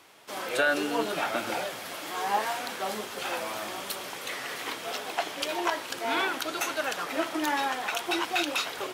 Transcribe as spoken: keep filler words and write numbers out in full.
짠. 음, 꼬들꼬들하다. 그렇구나.